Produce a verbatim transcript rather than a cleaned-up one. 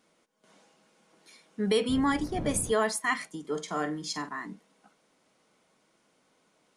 به بیماری بسیار سختی دچار میشوند.